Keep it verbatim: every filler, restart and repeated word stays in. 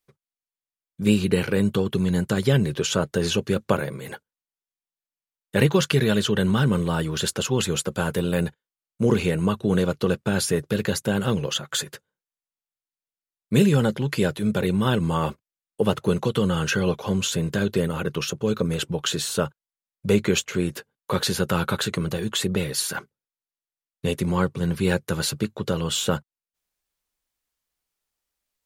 Viihde, rentoutuminen tai jännitys saattaisi sopia paremmin. Ja rikoskirjallisuuden maailmanlaajuisesta suosiosta päätellen murhien makuun eivät ole päässeet pelkästään anglosaksit. Miljoonat lukijat ympäri maailmaa ovat kuin kotonaan Sherlock Holmesin täyteen ahdetussa poikamiesboksissa Baker Street kaksisataakaksikymmentäyksi B:ssä. Neiti Marplen viehättävässä pikkutalossa